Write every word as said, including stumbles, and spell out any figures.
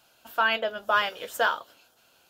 find them and buy them yourself.